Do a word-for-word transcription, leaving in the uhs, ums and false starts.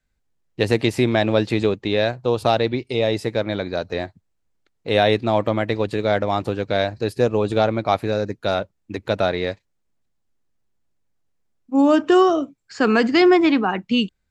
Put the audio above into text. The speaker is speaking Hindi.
जैसे किसी मैनुअल चीज़ होती है तो वो सारे भी एआई से करने लग जाते हैं। एआई इतना ऑटोमेटिक हो चुका है, एडवांस हो चुका है, तो इसलिए रोजगार में काफ़ी ज़्यादा दिक्कत दिक्कत आ रही है। वो तो समझ गई मैं तेरी बात, ठीक।